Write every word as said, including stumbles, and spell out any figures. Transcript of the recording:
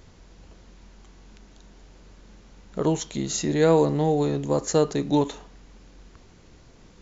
русские сериалы новые двадцатый год